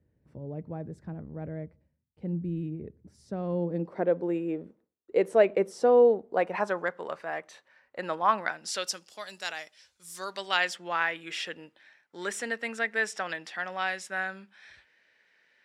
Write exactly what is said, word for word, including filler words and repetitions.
like why this kind of rhetoric can be so incredibly, it's like, it's so, like, it has a ripple effect in the long run. So it's important that I verbalize why you shouldn't listen to things like this, don't internalize them.